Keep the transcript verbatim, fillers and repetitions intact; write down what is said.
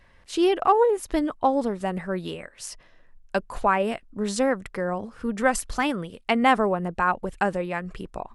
She had always been older than her years, a quiet, reserved girl who dressed plainly and never went about with other young people.